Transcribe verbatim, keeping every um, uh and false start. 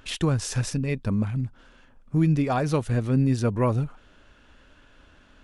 to assassinate a man who in the eyes of heaven is a brother?